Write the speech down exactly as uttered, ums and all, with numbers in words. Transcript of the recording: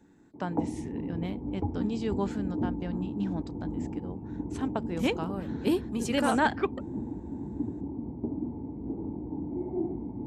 たんですよね。えっとにじゅうごふんの短編を 2, にほん撮ったんですけど、さんぱくよっか。え、短い。でもな